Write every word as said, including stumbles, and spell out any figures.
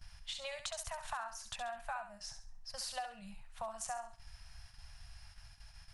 She knew just how fast to turn for others, so slowly for herself.